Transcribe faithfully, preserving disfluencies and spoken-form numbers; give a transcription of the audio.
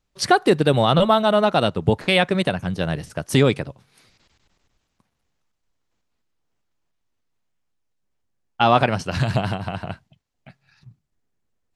ちかっていうと、でもあの漫画の中だとボケ役みたいな感じじゃないですか。強いけど。あ、わかりました。